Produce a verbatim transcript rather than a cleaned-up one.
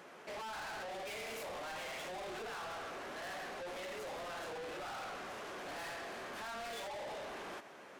ว่าโปรเกสที่ส่งมาเนี่ยโชว์หรือเปล่านะโปรเกสที่ส่งมาโชว์หรือเปล่านะฮะถ้าไม่โชว์